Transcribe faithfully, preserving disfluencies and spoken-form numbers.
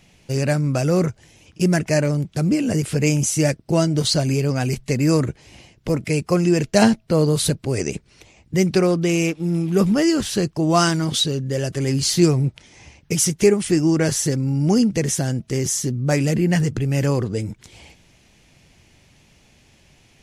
de gran valor y marcaron también la diferencia cuando salieron al exterior, porque con libertad todo se puede. Dentro de los medios cubanos de la televisión existieron figuras muy interesantes, bailarinas de primer orden.